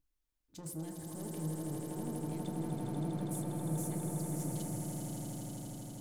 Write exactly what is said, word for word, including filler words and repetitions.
Just left click and move the forward and into the second position.